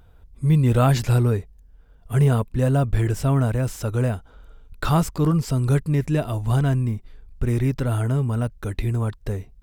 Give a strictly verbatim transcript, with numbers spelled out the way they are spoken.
मी निराश झालोय आणि आपल्याला भेडसावणाऱ्या सगळ्या, खास करून संघटनेतल्या आव्हानांनी प्रेरित राहणं मला कठीण वाटतंय.